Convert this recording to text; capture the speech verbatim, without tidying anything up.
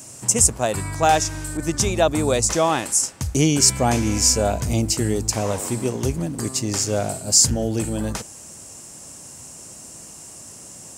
anticipated clash with the G W S Giants. He sprained his uh, anterior talofibular ligament, which is uh, a small ligament